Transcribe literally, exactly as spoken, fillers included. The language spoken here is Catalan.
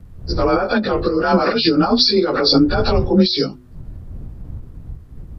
de la data que el programa regional siga presentat a la Comissió.